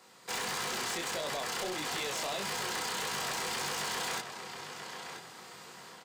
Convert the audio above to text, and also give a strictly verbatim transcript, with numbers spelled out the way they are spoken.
You see it's got about forty P S I.